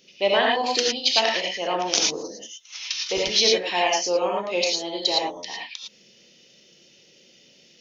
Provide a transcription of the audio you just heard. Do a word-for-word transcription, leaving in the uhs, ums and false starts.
به من گفت و هیچ وقت احترام نمی‌گذاشت، به ویژه به پرستاران و پرسنل جوان‌تر.